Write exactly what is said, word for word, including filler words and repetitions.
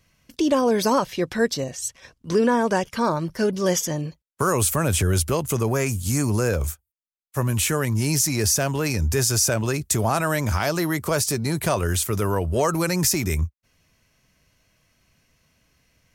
fifty dollars off your purchase. Blue Nile dot com, code LISTEN. Burrow's furniture is built for the way you live. From ensuring easy assembly and disassembly to honoring highly requested new colors for their award-winning seating,